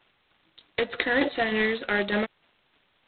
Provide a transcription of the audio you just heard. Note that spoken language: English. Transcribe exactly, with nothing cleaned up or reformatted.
Its current senators are Democrats